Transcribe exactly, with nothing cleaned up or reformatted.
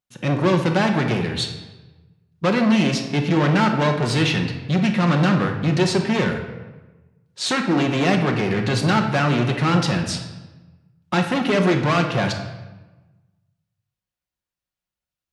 and growth of aggregators. But in these, if you are not well positioned, you become a number, you disappear. Certainly the aggregator does not value the contents. I think every broadcast